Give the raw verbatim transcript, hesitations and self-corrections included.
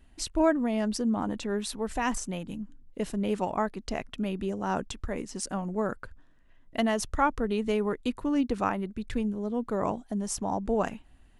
Spored rams and monitors were fascinating, if a naval architect may be allowed to praise his own work, and as property they were equally divided between the little girl and the small boy.